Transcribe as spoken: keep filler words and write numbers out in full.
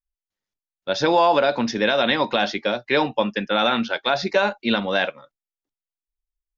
La seva obra, considerada neoclàssica, crea un pont entre la dansa clàssica i la moderna.